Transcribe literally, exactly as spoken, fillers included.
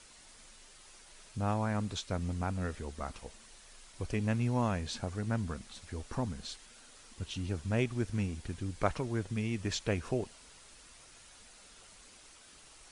Now I understand the manner of your battle, but in any wise have remembrance of your promise, which ye have made with me to do battle with me this day forth.